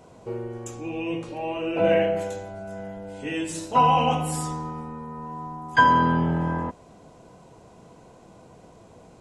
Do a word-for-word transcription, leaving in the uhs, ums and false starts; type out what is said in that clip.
to collect his thoughts